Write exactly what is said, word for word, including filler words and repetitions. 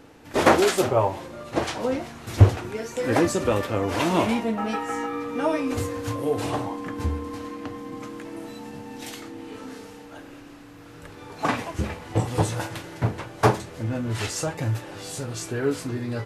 It is a bell. Oh yeah? Yes, there it is. It is a bell tower, wow. It even makes noise. Oh wow. Oh, there's a, and then there's a second set of stairs leading up